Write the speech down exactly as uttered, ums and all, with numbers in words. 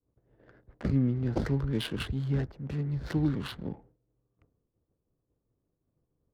Ты меня слышишь? Я тебя не слышу.